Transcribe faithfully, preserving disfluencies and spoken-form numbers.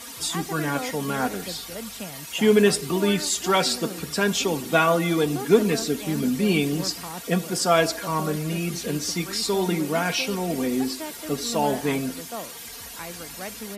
supernatural matters. Humanist beliefs stress the potential value and goodness of human beings, emphasize common needs, and seek solely rational ways of solving